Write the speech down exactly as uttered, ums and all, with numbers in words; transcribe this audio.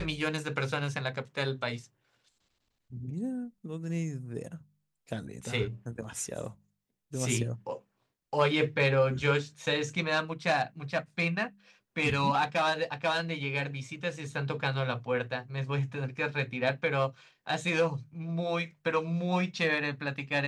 millones de personas en la capital del país. Mira, no tenía idea. Caleta, Sí, es demasiado, sí. demasiado. O- oye, pero Josh, sabes que me da mucha, mucha pena, pero Ujú. acaban de, acaban de llegar visitas y están tocando la puerta. Me voy a tener que retirar, pero ha sido muy, pero muy chévere platicar